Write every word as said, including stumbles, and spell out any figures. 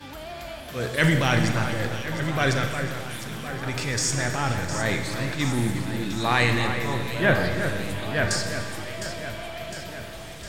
But everybody's not that. Everybody's not. They can't snap out of it. Right. Some people lie in that. Yes. Yes. Yes.